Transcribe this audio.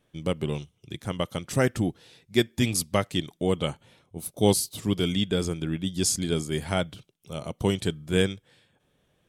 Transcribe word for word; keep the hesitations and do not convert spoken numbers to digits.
in Babylon. They come back and try to get things back in order, of course, through the leaders and the religious leaders they had uh, appointed then.